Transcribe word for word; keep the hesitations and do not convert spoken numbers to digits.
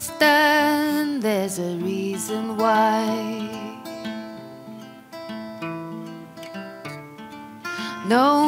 Stand, there's a reason why. No